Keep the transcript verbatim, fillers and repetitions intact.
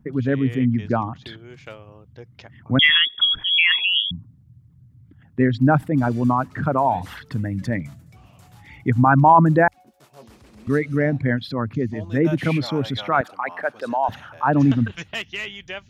it with everything you've got. When there's nothing I will not cut off to maintain. If my mom and dad, great-grandparents to our kids, if they become a source of strife, I cut them off. I don't even... Yeah, you definitely...